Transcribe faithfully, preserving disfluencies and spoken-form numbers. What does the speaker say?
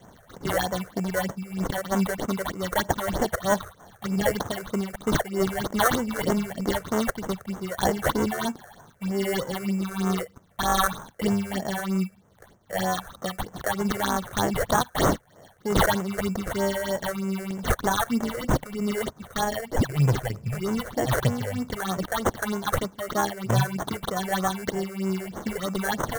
Ja, dann für die Leute, die sich da dran setzen, dass ihr das Konzept auch im Hergezeigt von den Christen, das machen wir in der Kunstgeschichte, diese eine Szene, wo irgendwie auch in, ähm, äh, da sind wir in einer freien Stadt, wo es dann irgendwie diese ähm, Sklaven gibt, die in den nächsten Fall die Unbefleckten sind, genau, ich glaube, es kann den Abschluss sein und dann steht ja an der Wand irgendwie C E O belastet